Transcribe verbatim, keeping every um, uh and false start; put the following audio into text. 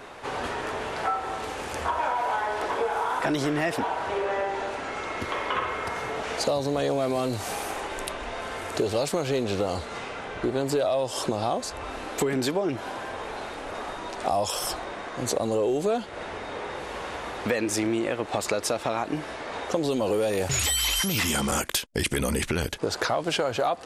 Kann ich Ihnen helfen? Sagen Sie mal, junger Mann, das Waschmaschinchen da, gehen Sie auch nach Haus? Wohin Sie wollen. Auch ans andere Ufer? Werden Sie mir Ihre Postleitzahl verraten? Kommen Sie mal rüber hier. Mediamarkt. Ich bin doch nicht blöd. Das kaufe ich euch ab.